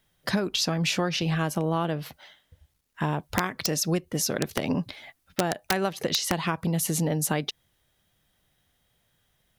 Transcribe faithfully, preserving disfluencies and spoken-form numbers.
coach, so I'm sure she has a lot of uh, practice with this sort of thing. But I loved that she said happiness is an inside job.